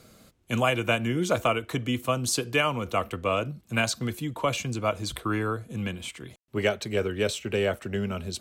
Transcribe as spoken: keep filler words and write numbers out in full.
In light of that news, I thought it could be fun to sit down with Doctor Budd and ask him a few questions about his career in ministry. We got together yesterday afternoon on his